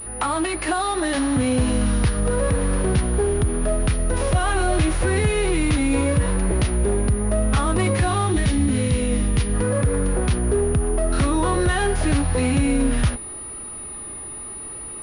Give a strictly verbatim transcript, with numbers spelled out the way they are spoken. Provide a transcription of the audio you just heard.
I'm becoming me, finally free. I'm becoming me, who I'm meant to be.